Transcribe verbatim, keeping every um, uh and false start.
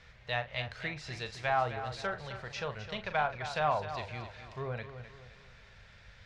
that increases its value, and certainly for children. Think about yourselves if you grew in a